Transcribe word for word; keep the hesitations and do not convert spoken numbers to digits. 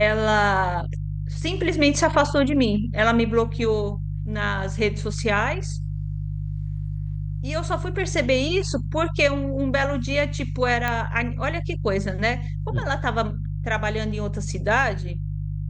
ela simplesmente se afastou de mim. Ela me bloqueou nas redes sociais. E eu só fui perceber isso porque um, um belo dia, tipo, era. a- Olha que coisa, né? Como ela estava trabalhando em outra cidade,